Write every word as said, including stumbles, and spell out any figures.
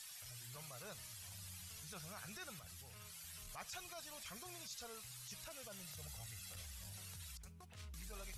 이런 말은 있어서는 안 되는 말이고, 마찬가지로 장동민이 지탄을, 지탄을 받는 지점은 거기에 있어요. 장동민이 이별하게